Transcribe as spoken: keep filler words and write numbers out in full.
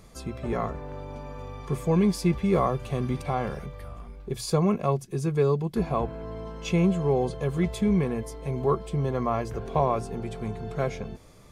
C P R. Performing C P R can be tiring. If someone else is available to help, change roles every two minutes and work to minimize the pause in between compressions.